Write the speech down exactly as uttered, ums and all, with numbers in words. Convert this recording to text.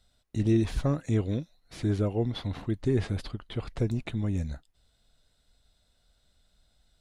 Il est fin et rond, ses arômes sont fruités et sa structure tannique moyenne.